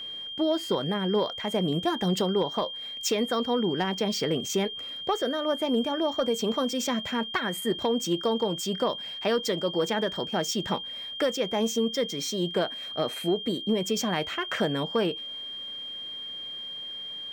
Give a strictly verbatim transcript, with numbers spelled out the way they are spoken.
波索纳洛他在民调当中落后，前总统鲁拉暂时领先。波索纳洛在民调落后的情况之下，他大肆抨击公共机构还有整个国家的投票系统，各界担心这只是一个呃伏笔，因为接下来他可能会